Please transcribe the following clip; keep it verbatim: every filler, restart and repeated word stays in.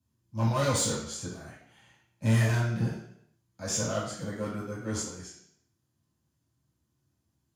memorial service today. And I said I was going to go to the Grizzlies.